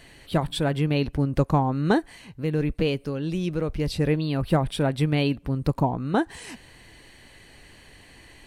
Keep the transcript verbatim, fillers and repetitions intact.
chiocciola gmail punto com, ve lo ripeto, libro piacere mio chiocciola gmail punto com.